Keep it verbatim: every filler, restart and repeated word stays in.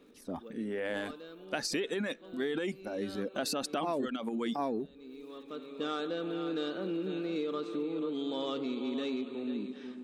So. Yeah, that's it, isn't it? Really? That is it. That's us done oh. for another week. Oh.